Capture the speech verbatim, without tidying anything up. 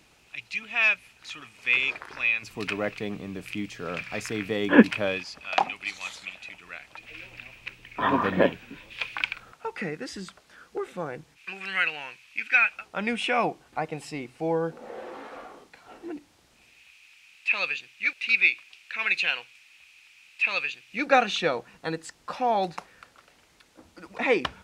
I do have sort of vague plans for directing in the future. I say vague because uh, nobody wants me to direct. Okay. Okay, this is... we're fine. Moving right along. You've got a, a new show, I can see, for... comedy... television. You... T V. Comedy channel. Television. You've got a show, and it's called... Hey,